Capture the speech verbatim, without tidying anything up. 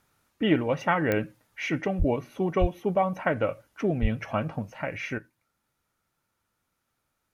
碧螺虾仁是中国苏州苏帮菜的著名传统菜式。